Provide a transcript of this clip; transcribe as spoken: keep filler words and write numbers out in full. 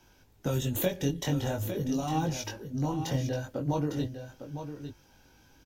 Those infected tend to have enlarged, non-tender, but moderately